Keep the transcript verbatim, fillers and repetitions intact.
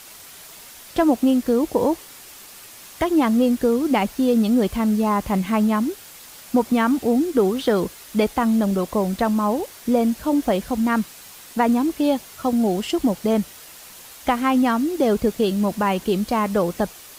Trong một nghiên cứu của Úc, các nhà nghiên cứu đã chia những người tham gia thành hai nhóm. Một nhóm uống đủ rượu để tăng nồng độ cồn trong máu lên không phẩy không năm và nhóm kia không ngủ suốt một đêm. Cả hai nhóm đều thực hiện một bài kiểm tra độ tập